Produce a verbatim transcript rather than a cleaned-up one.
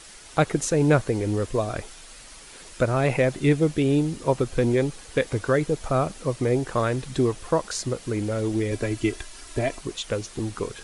I could say nothing in reply, but I have ever been of opinion that the greater part of mankind do approximately know where they get that which does them good.